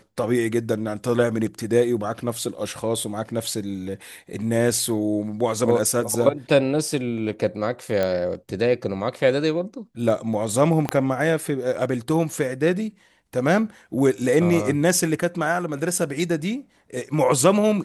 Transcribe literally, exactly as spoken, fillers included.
طبيعي جدا ان انت طالع من ابتدائي ومعاك نفس الاشخاص ومعاك نفس ال... الناس ومعظم هو هو الاساتذه. انت الناس اللي كانت معاك في ابتدائي كانوا معاك في اعدادي برضه؟ لا، معظمهم كان معايا في قابلتهم في اعدادي. تمام، ولان اه. الناس اللي كانت معايا على مدرسه بعيده دي، آه، معظمهم